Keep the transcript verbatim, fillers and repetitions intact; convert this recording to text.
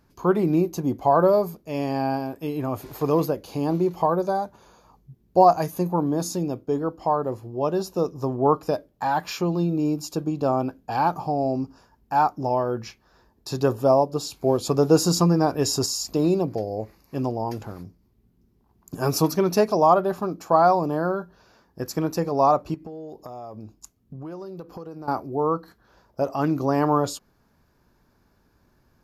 pretty neat to be part of, and, you know, for those that can be part of that. But I think we're missing the bigger part of what is the, the work that actually needs to be done at home, at large, to develop the sport so that this is something that is sustainable in the long term. And so it's going to take a lot of different trial and error. It's going to take a lot of people um, willing to put in that work, that unglamorous